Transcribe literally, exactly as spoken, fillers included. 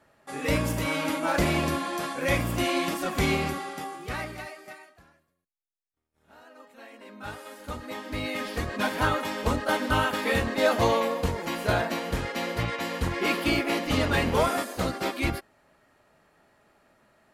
Links die Marie, rechts die Sophie. Ja, ja, ja. Hallo kleine Maus, komm mit mir ein Stück nach Haus und dann machen wir Hose. Ich gebe dir mein Wort und du gibst